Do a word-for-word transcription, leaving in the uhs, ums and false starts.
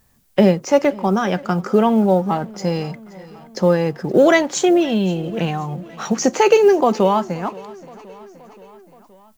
예, 책 읽거나 약간 그런 거가 제, 저의 그 오랜 취미예요. 혹시 책 읽는 거 좋아하세요?